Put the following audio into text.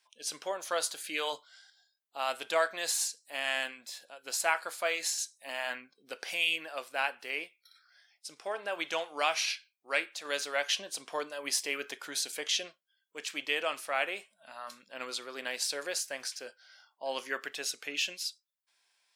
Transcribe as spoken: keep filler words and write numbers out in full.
It's important for us to feel uh, the darkness and uh, the sacrifice and the pain of that day. It's important that we don't rush right to resurrection. It's important that we stay with the crucifixion, which we did on Friday, um, and it was a really nice service, thanks to all of your participations.